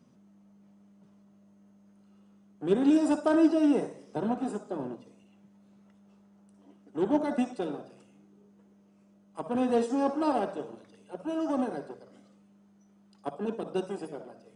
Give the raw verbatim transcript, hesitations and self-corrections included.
मेरे लिए सत्ता नहीं चाहिए, धर्म की सत्ता होनी चाहिए, लोगों का ठीक चलना चाहिए, अपने देश में अपना राज्य होना चाहिए, अपने लोगों ने राज्य करना चाहिए, अपनी पद्धति से करना चाहिए।